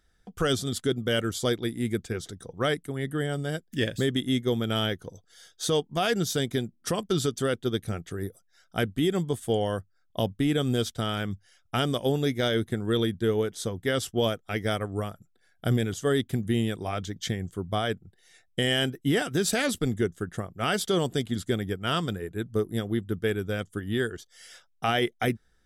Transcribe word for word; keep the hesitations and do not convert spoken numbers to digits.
President's good and bad are slightly egotistical, right? Can we agree on that? Yes. Maybe egomaniacal. So Biden's thinking, Trump is a threat to the country. I beat him before. I'll beat him this time. I'm the only guy who can really do it. So guess what? I got to run. I mean, it's very convenient logic chain for Biden. And yeah, this has been good for Trump. Now, I still don't think he's going to get nominated, but, you know, we've debated that for years. I, I